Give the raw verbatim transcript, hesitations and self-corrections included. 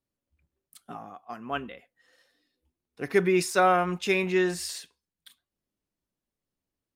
uh, on Monday. There could be some changes